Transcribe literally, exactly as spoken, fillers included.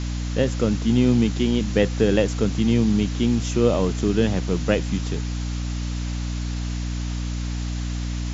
Let's continue making it better. Let's continue making sure our children have a bright future.